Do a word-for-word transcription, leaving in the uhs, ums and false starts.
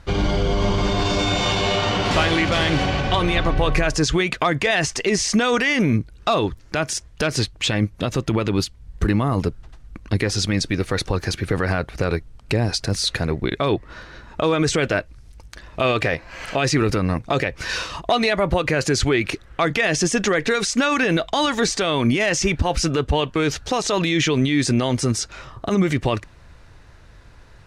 Finally bang, on the Empire Podcast this week, our guest is snowed in. Oh, that's that's a shame. I thought the weather was pretty mild. I guess this means to be the first podcast we've ever had without a guest. That's kind of weird. Oh, oh, I misread that. Oh, okay. Oh, I see what I've done wrong. Okay. On the Empire Podcast this week, our guest is the director of Snowden, Oliver Stone. Yes, he pops into the pod booth, plus all the usual news and nonsense on the movie pod.